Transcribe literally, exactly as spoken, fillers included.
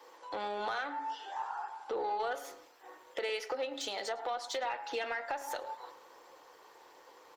Uma, duas, três correntinhas. Já posso tirar aqui a marcação.